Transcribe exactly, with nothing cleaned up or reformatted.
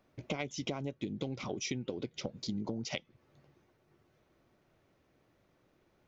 街之間一段東頭村道的重建工程